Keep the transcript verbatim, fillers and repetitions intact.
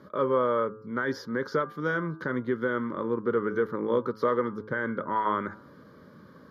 of a nice mix-up for them, kind of give them a little bit of a different look. It's all going to depend on